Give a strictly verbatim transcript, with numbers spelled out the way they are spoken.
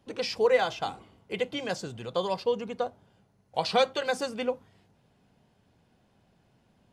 থেকে সরে আসা, এটা কি মেসেজ দিল? তাদের অসহযোগিতা, অসহায়ত্বের মেসেজ দিল।